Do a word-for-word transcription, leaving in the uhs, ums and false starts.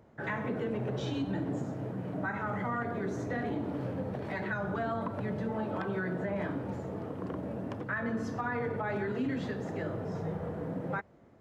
Academic achievements by how hard you're studying and how well you're doing on your exams. I'm inspired by your leadership skills,